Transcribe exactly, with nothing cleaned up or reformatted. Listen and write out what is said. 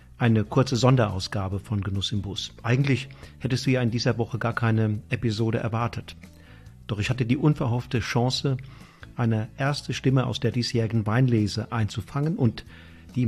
Eine kurze Sonderausgabe von Genuss im Bus. Eigentlich hättest du ja in dieser Woche gar keine Episode erwartet. Doch ich hatte die unverhoffte Chance, eine erste Stimme aus der diesjährigen Weinlese einzufangen und die